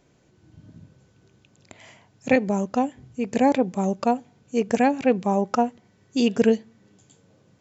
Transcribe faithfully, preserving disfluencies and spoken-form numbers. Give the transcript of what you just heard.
рыбалка игра рыбалка игра рыбалка игры